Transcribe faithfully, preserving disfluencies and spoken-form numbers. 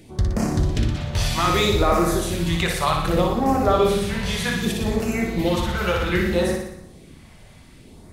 मैं भी lab assistant जी के साथ खड़ा हूँ और लैब असिस्टेंट जी से पूछते हैं कि मॉस्किटो रेपेलेंट टेस्ट